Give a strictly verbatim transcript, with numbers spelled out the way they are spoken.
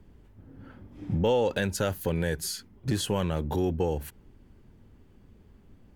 Ball enter for net, dis one na goal ball.